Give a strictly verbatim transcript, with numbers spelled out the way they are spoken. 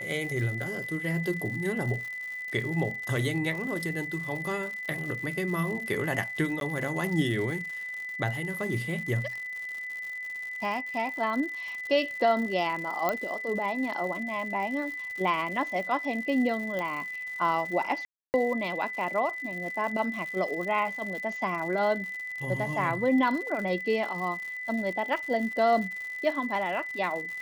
An thì lần đó là tôi ra tôi cũng nhớ là một kiểu một thời gian ngắn thôi, cho nên tôi không có ăn được mấy cái món kiểu là đặc trưng ở ngoài đó quá nhiều ấy. Bà thấy nó có gì khác vậy? Khác khác lắm. Cái cơm gà mà ở chỗ tôi bán nha, ở Quảng Nam bán á, là nó sẽ có thêm cái nhân là ờ, quả su nè, quả cà rốt nè, người ta băm hạt lựu ra xong người ta xào lên, người ta xào Ồ, với nấm rồi này kia, ờ xong người ta rắc lên cơm chứ không phải là rắc dầu.